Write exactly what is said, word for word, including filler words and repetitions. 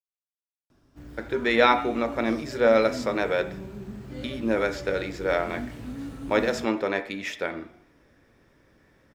Meg többé Jákobnak, hanem Izrael lesz a neved. Így nevezte el Izraelnek. Majd ezt mondta neki Isten.